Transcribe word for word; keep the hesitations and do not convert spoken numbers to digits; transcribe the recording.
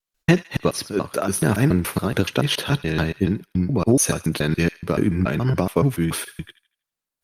Was wird als der einen Freitag Stadt in Oberhausen, der über einen Bauer verfügt?